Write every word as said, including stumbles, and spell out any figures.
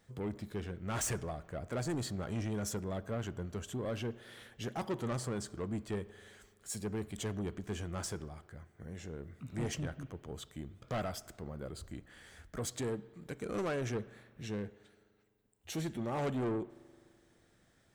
politike, že na sedláka. A teraz nemyslím na inžiniera sedláka, že tento štýl, ale že, že ako to na Slovensku robíte, sa ťa nejaký Čech bude pýtať, že na sedláka. Že viešňak po polsky, parast po maďarsky. Proste také normálne, že, že čo si tu náhodil